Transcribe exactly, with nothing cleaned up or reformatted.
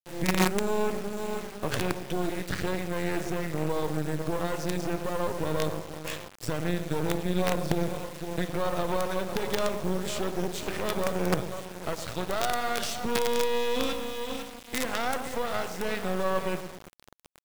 بیرون آخه تویید خیمه زین العابدین کن عزیز برا برا زمین داره میلرزه انگار اول دگرگون شده چه خبره از خودش بود این حرف از زین العابدین